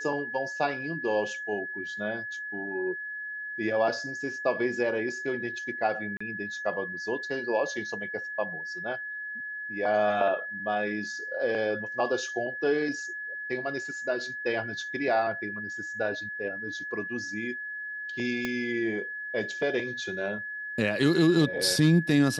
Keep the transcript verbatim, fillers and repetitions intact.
são, vão saindo aos poucos, né? Tipo, e eu acho, não sei se talvez era isso que eu identificava em mim, identificava nos outros, que lógico que a gente também quer ser famoso, né? E a, mas, é, no final das contas, tem uma necessidade interna de criar, tem uma necessidade interna de produzir, que é diferente, né? É, eu, eu, eu é... sim tenho essa